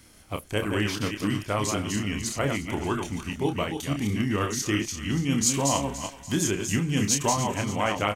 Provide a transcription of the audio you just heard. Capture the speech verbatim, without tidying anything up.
A federation of three thousand unions fighting for working people by keeping New York State's union strong. Visit union strong N Y dot com.